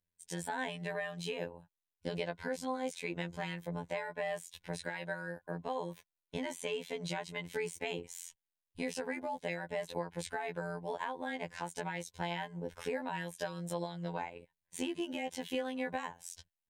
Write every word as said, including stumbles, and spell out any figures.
It's designed around you. You'll get a personalized treatment plan from a therapist, prescriber, or both in a safe and judgment-free space. Your Cerebral therapist or prescriber will outline a customized plan with clear milestones along the way, so you can get to feeling your best.